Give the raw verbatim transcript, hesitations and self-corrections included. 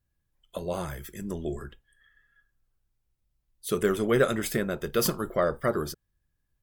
alive in the Lord. So there's a way to understand that that doesn't require preterism.